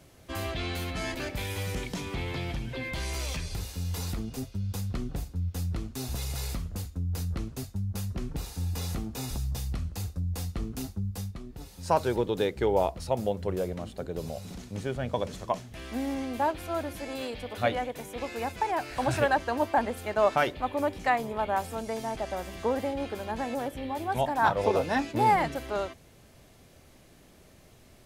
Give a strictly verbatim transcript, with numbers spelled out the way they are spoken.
さあということで今日はさんぼん取り上げましたけども、みすゞさんいかがでしたか？うん、ダークソウルスリーちょっと取り上げてすごくやっぱり面白いなって思ったんですけど、はい、まあこの機会にまだ遊んでいない方はぜひゴールデンウィークの長いお休みもありますから、そうだね。ね、ちょっと